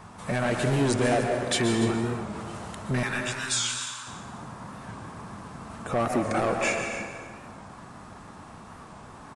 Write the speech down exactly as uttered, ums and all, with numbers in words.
And I can use that to manage this coffee pouch.